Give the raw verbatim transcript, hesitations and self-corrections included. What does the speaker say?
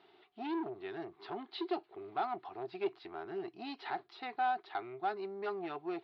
이 문제는 정치적 공방은 벌어지겠지만은 이 자체가 장관 임명 여부에